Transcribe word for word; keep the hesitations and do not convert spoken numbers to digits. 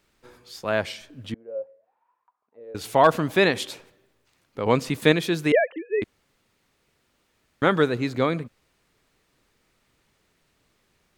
slash Judah is far from finished. But once he finishes the accusation, remember that he's going to